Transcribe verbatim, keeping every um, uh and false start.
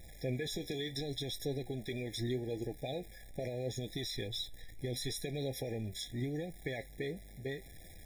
També s'utilitza el gestor de continguts lliure Drupal per a les notícies i el sistema de fòrums lliure P H P B